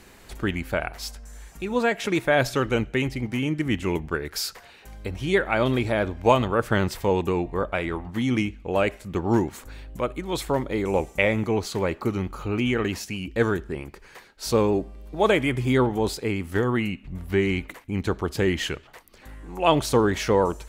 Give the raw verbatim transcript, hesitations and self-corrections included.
It's pretty fast. It was actually faster than painting the individual bricks. And here I only had one reference photo where I really liked the roof, but it was from a low angle, so I couldn't clearly see everything. So what I did here was a very vague interpretation. Long story short,